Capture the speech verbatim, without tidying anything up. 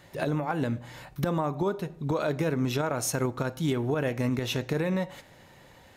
المعلم دما گوت گو اگر مجارا سروکاتی وره گنگشکرن